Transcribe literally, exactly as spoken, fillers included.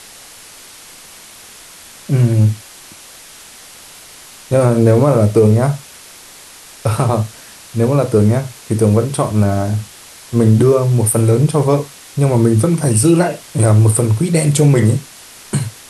Ừ. Nhưng mà nếu mà là Tường nhá, nếu mà là Tường nhá thì Tường vẫn chọn là mình đưa một phần lớn cho vợ, nhưng mà mình vẫn phải giữ lại à, một phần quỹ đen cho mình ấy.